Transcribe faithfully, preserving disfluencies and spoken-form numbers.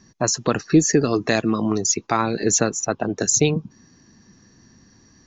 La superfície del terme municipal és de setanta-cinc